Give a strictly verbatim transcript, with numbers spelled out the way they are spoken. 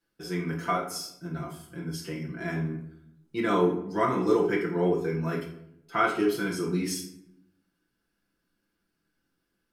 the cuts enough in this game and, you know, run a little pick and roll with him. Like, Taj Gibson is at least